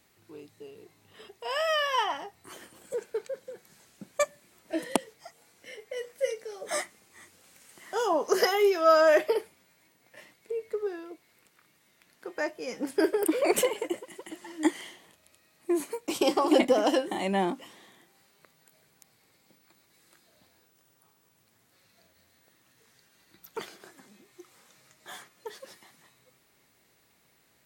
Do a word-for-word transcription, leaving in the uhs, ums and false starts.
Wait there. Ah! It tickled. Oh, there you are. Peekaboo. Go back in. See how it does? I know.